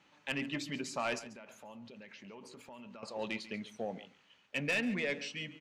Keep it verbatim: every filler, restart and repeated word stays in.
and it gives me the size in that font and actually loads the font and does all these things for me. And then we actually